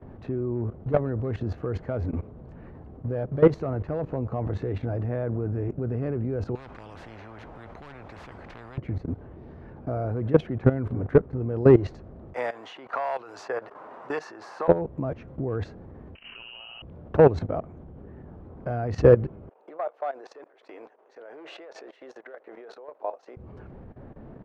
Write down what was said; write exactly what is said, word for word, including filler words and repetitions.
to Governor Bush's first cousin, that based on a telephone conversation I'd had with the, with the head of U S oil policy, who was reported to Secretary Richardson, uh, who had just returned from a trip to the Middle East, and she called and said, this is so much worse told us about. And I said, you might find this interesting. I said, who's she? I said, she's the director of U S oil policy.